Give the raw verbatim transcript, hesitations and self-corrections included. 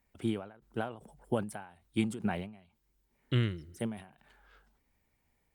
พี่ว่าแล้วแล้วเราควรจะยืนจุดไหนยังไงอืมใช่ไหมฮะ